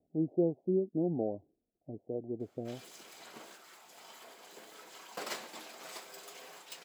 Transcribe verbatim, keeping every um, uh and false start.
We shall see it no more, I said with a sigh.